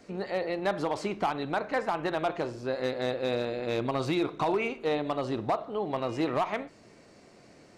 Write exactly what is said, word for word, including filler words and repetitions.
نبذه بسيطه عن المركز. عندنا مركز مناظير قوي، مناظير بطن ومناظير رحم.